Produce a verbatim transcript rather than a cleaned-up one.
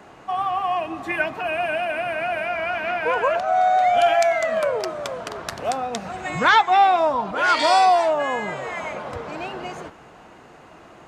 Bravo! Bravo!